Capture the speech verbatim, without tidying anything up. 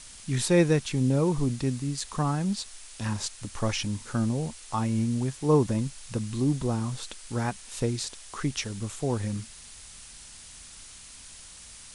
"You say that you know who did these crimes?" asked the Prussian colonel, eyeing with loathing the blue-bloused, rat-faced creature before him.